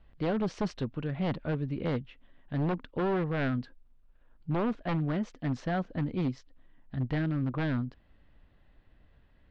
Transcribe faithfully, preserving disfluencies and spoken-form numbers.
The elder sister put her head over the edge and looked all around, north and west and south and east, and down on the ground.